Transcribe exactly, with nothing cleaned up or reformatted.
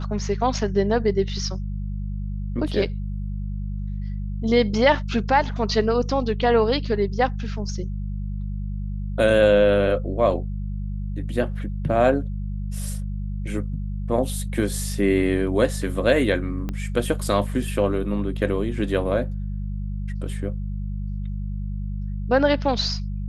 par conséquent celle des nobles et des puissants. Ok. Ok. Les bières plus pâles contiennent autant de calories que les bières plus foncées. Euh, waouh. Les bières plus pâles. Je pense que c'est. Ouais, c'est vrai. Il y a le... Je suis pas sûr que ça influe sur le nombre de calories. Je veux dire vrai. Je suis pas sûr. Bonne réponse.